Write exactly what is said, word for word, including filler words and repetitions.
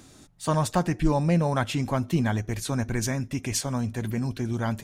Sono state più o meno una cinquantina le persone presenti che sono intervenute durante